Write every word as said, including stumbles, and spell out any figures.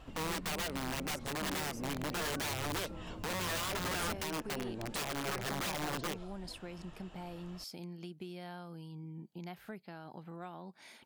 Campaigns in Libya, in in Africa overall,